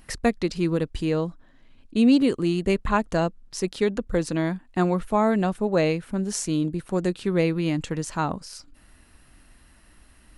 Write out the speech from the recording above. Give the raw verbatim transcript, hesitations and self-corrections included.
expected he would appeal. Immediately they packed up, secured the prisoner, and were far enough away from the scene before the curé re-entered his house.